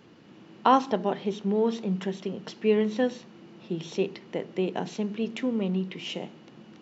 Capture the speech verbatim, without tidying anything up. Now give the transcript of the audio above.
asked about his most interesting experiences he said that there are simply too many to share